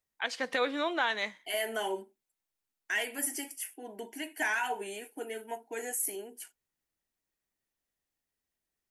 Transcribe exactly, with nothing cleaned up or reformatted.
Acho que até hoje não dá, né? É, não. Aí você tinha que, tipo, duplicar o ícone, alguma coisa assim. Tipo,